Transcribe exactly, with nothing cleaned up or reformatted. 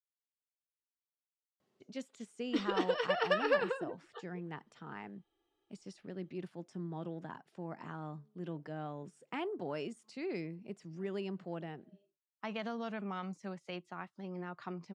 Just to see how I honor myself during that time. It's just really beautiful to model that for our little girls and boys too. It's really important. I get a lot of mums who are seed cycling and they'll come to